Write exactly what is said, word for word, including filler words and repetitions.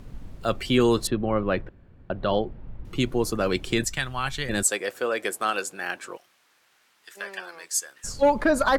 appeal to more of like adult people so that way kids can watch it, and it's like I feel like it's not as natural, if that mm. kind of makes sense. Well, because I